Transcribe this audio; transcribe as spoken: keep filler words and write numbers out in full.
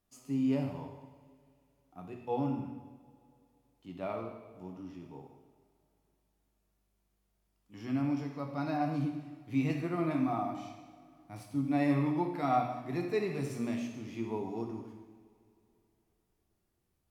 Jistý jeho, aby on ti dal vodu živou. Žena mu řekla, pane, ani vědro nemáš a studna je hluboká, kde tedy vezmeš tu živou vodu?